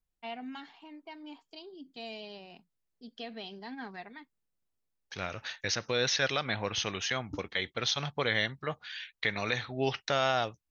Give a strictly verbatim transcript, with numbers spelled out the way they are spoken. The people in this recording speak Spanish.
traer más gente a mi stream y que, y que vengan a verme. Claro, esa puede ser la mejor solución, porque hay personas, por ejemplo, que no les gusta